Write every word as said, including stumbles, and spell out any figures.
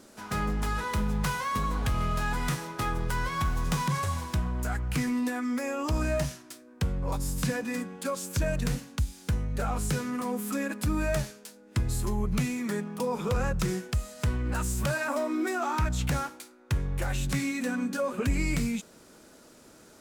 Taky mě miluje, od středy do středy, dál se mnou flirtuje svůdnými pohledy. Na svého miláčka každý den dohlíž.